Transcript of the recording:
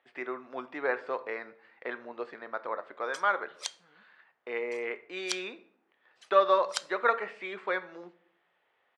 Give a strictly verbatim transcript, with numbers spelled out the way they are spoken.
existir un multiverso en el mundo cinematográfico de Marvel. Uh-huh. Eh, y todo, yo creo que sí fue muy